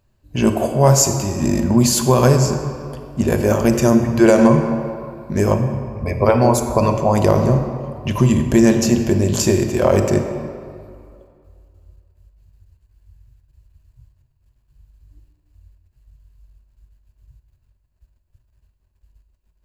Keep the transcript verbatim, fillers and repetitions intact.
Je crois c'était Luis Suarez. Il avait arrêté un but de la main, mais vraiment, mais vraiment en se prenant pour un gardien. Du coup, il y a eu penalty, le penalty a été arrêté.